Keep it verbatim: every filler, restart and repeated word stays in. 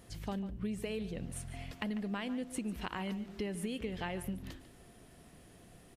von Resalience, einem gemeinnützigen Verein, der Segelreisen